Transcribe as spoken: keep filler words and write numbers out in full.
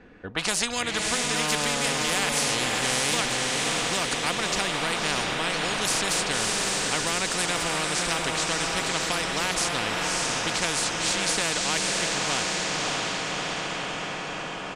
Because he wanted to prove that he could beat me. Yes. Look, look, I'm going to tell you right now, my oldest sister, ironically enough, when we're on this topic, started picking a fight last night because she said, I can kick your butt.